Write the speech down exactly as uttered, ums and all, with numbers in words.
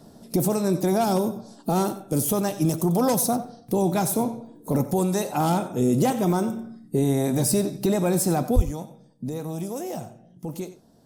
que fueron entregados a personas inescrupulosas. En todo caso, corresponde a eh, Yacaman eh, decir qué le parece el apoyo de Rodrigo Díaz, porque